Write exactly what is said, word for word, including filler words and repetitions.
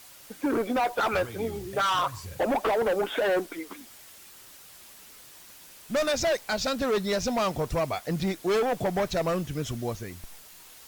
still di na chairman ni na omo ka wona mo share M P P no na say Ashanti region yese mo ankoto aba nti we wo kobo chairman ntumi so bo say